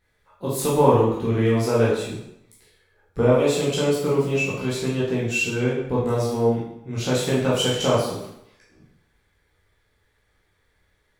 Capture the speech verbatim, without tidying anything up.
od soboru, który ją zalecił. Pojawia się często również określenie tej mszy pod nazwą msza święta wszechczasów.